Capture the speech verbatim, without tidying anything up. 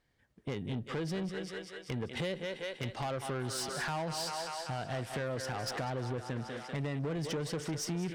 In, in prison, in the pit, in Potiphar's house, uh, at Pharaoh's house. God is with him. And then what does Joseph receive?